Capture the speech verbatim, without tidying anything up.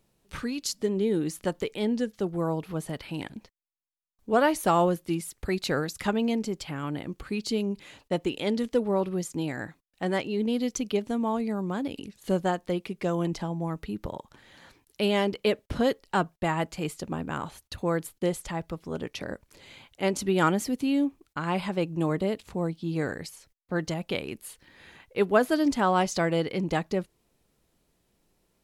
preached the news that the end of the world was at hand. What I saw was these preachers coming into town and preaching that the end of the world was near and that you needed to give them all your money so that they could go and tell more people. And it put a bad taste in my mouth towards this type of literature. And to be honest with you, I have ignored it for years, for decades. It wasn't until I started inductive